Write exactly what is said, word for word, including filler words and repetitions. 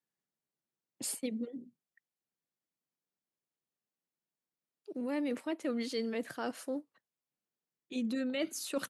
C'est bon. Ouais, mais pourquoi tu es obligé de mettre à fond? Et de mettre sur